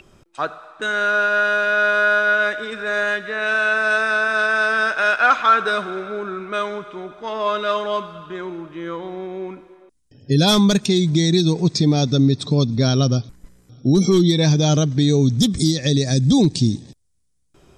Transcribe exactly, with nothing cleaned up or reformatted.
حتى إذا جاء أحدهم الموت قال رب ارجعون إلى مركي جيريدو أتمادا متكود قالدا وحو يرهدا ربي ودب إيعلي أدونكي